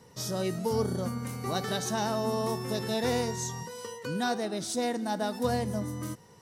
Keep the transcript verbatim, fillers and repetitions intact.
Soy burro o atrasado, ¿qué querés? No debe ser nada bueno